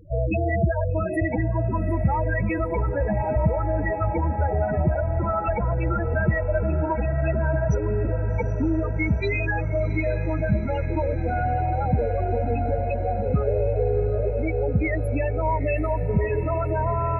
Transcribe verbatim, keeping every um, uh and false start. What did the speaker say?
Mi conciencia no me lo perdona.